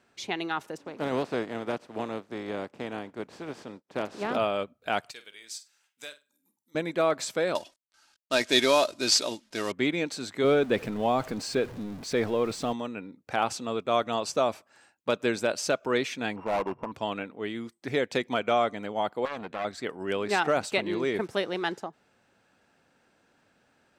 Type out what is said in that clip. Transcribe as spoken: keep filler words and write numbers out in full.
handing off this weight. And I will say, you know, that's one of the uh, canine good citizen test yeah. uh, activities that many dogs fail. Like they do, all, this, uh, their obedience is good. They can walk and sit and say hello to someone and pass another dog and all that stuff. But there's that separation anxiety component where you, here, take my dog, and they walk away, and the dogs get really yeah, stressed when you leave. Completely mental.